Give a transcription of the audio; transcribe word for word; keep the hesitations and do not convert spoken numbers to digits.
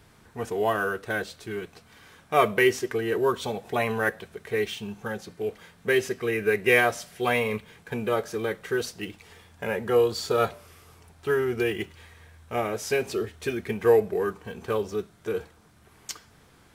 with a wire attached to it. Uh, basically, it works on the flame rectification principle. Basically, the gas flame conducts electricity, and it goes uh, through the uh, sensor to the control board and tells it the